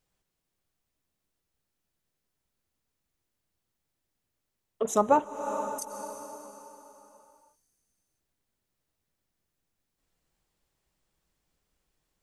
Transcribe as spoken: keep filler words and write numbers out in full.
Sympa.